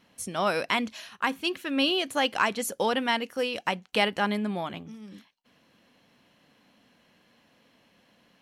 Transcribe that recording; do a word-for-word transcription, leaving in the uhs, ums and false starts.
no. And I think for me, it's like I just automatically, I get it done in the morning. Mm.